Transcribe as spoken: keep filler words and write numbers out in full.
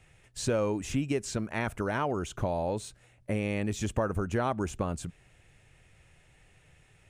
So she gets some after-hours calls, and it's just part of her job responsibility.